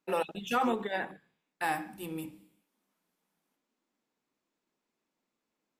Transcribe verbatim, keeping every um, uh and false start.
Allora, diciamo che... Eh, dimmi.